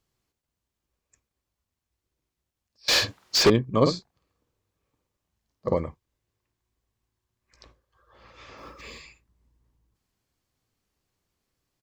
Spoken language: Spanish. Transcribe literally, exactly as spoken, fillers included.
Sí, ¿no? Bueno,